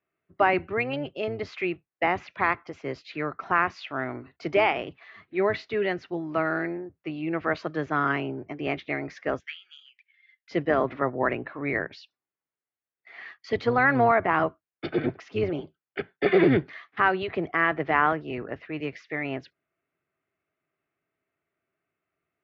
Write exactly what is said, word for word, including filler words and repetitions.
By bringing industry best practices to your classroom today, your students will learn the universal design and the engineering skills they need to build rewarding careers. So to learn more about, excuse me, how you can add the value of three D experience